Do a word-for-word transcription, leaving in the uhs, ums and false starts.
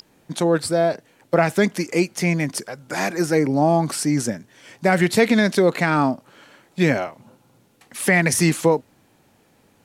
towards that. But I think the eighteen and two, that is a long season. Now, if you're taking into account, you know, fantasy football,